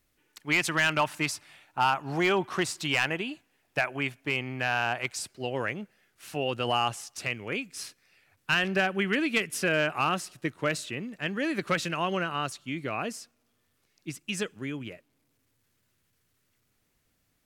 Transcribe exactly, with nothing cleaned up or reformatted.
We get to round off this uh, real Christianity that we've been uh, exploring for the last ten weeks. And uh, we really get to ask the question, and really the question I want to ask you guys is, is it real yet?